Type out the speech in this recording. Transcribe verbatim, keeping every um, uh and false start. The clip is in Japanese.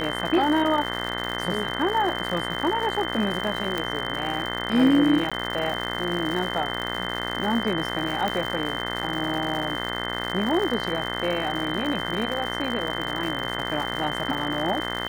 魚はそう魚そう魚がちょっと難しいんですよね、えカリフォルニアー、って、うん、なんかなんていうんですかね、あとやっぱりあのー日本と違ってあの家にグリルがついてるわけじゃないので、桜あ魚の